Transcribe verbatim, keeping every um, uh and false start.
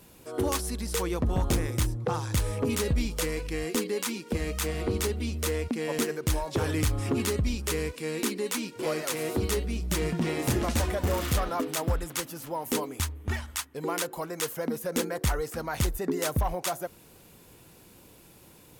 Four cities for your pocket. Ah, it a big keke, it a big keke, it a big keke. Charlie, it a big keke, it a big keke, it a big keke. See my pocket don't turn up, now what these bitches want from me? The man calling me friend, me say me make carry, say my hit it there, and for home class.